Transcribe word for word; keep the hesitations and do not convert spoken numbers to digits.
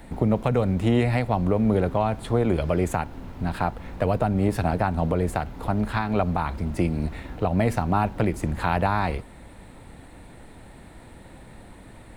คุณนพดลที่ให้ความร่วมมือแล้วก็ช่วยเหลือบริษัทนะครับแต่ว่าตอนนี้สถานการณ์ของบริษัทค่อนข้างลำบากจริงๆเราไม่สามารถผลิตสินค้าได้